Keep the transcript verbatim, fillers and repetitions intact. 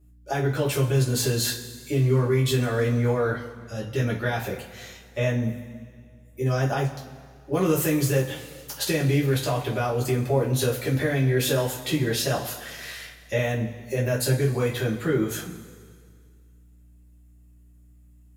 agricultural businesses in your region or in your uh, demographic. And, you know, I, I one of the things that Stan Beavers talked about was the importance of comparing yourself to yourself. And, and that's a good way to improve.